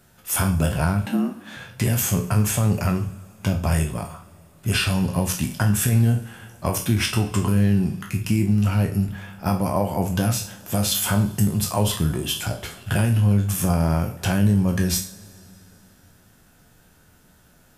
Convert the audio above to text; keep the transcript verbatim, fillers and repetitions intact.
vom Berater, der von Anfang an dabei war. Wir schauen auf die Anfänge, auf die strukturellen Gegebenheiten, aber auch auf das, was F A M in uns ausgelöst hat. Reinhold war Teilnehmer des